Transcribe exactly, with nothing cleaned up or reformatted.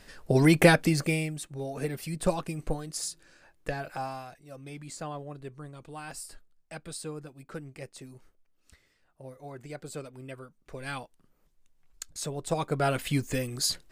We'll recap these games. We'll hit a few talking points that, uh, you know, maybe some I wanted to bring up last episode that we couldn't get to, or, or the episode that we never put out. So we'll talk about a few things.